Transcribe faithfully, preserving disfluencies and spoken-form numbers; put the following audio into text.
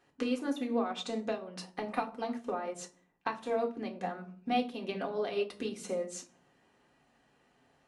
These must be washed and boned and cut lengthwise after opening them, making in all eight pieces.